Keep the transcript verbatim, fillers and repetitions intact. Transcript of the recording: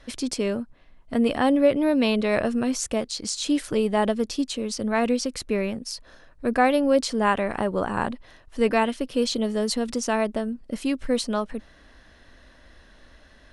fifty-two, and the unwritten remainder of my sketch is chiefly that of a teacher's and writer's experience, regarding which latter I will add, for the gratification of those who have desired them, a few personal